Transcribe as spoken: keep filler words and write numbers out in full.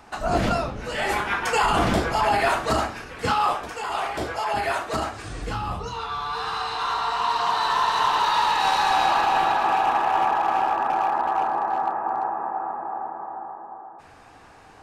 No! No! Oh my God! No! No! Oh my God! No!